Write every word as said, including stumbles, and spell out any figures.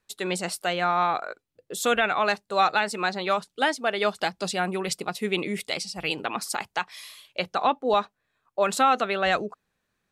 lähestymisestä ja sodan alettua länsimaisen joht- länsimaiden johtajat tosiaan julistivat hyvin yhteisessä rintamassa, että, että apua on saatavilla ja